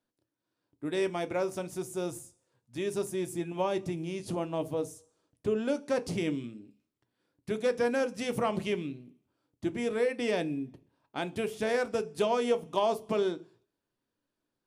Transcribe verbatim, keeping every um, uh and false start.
Today, my brothers and sisters, Jesus is inviting each one of us to look at Him, to get energy from Him, to be radiant, and to share the joy of gospel